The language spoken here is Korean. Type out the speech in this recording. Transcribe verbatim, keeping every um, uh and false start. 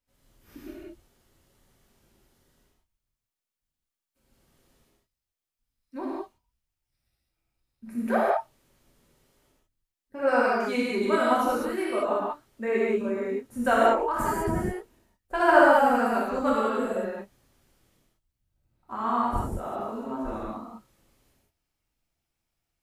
어? 진짜? 잠깐, 기회, 기회. 이번에 맞춰서 틀린 거다. 네, 이거, 이거. 진짜로? 확실히, 확실히? 잠깐, 잠깐, 잠깐, 잠깐. 그만 놀려주세요. 아, 진짜. 너무 하지 마.